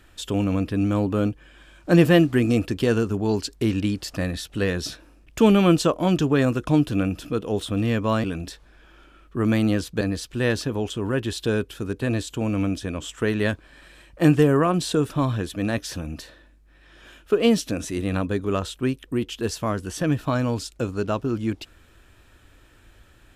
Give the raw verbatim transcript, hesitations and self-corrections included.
tournament in Melbourne, an event bringing together the world's elite tennis players. Tournaments are underway on the continent, but also nearby Ireland. Romania's tennis players have also registered for the tennis tournaments in Australia, and their run so far has been excellent. For instance, Irina Begu last week reached as far as the semi-finals of the W T A.